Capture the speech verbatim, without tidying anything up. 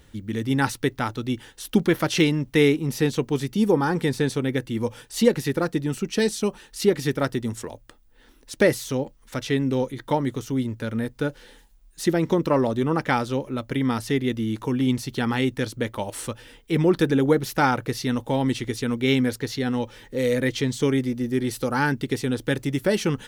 di inaspettato, di stupefacente in senso positivo ma anche in senso negativo, sia che si tratti di un successo sia che si tratti di un flop. Spesso, facendo il comico su internet, si va incontro all'odio. Non a caso la prima serie di Colleen si chiama Haters Back Off, e molte delle web star, che siano comici, che siano gamers, che siano eh, recensori di, di, di ristoranti, che siano esperti di fashion,